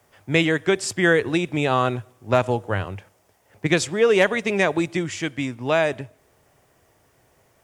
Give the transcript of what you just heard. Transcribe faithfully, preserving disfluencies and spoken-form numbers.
May your good spirit lead me on level ground. Because really everything that we do should be led